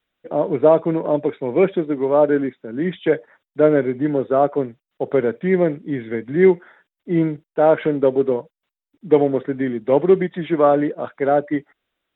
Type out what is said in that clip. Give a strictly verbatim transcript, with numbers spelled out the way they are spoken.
v zakonu, ampak smo ves čas zagovarjali stališče, da naredimo zakon operativen, izvedljiv in takšen, da bodo, da bomo sledili dobrobiti živali, a hkrati